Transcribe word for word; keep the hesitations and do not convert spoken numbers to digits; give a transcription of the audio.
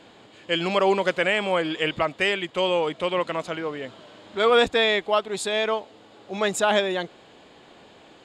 el número uno que tenemos, el, el plantel y todo, y todo lo que nos ha salido bien. Luego de este cuatro y cero, un mensaje de Giancarlo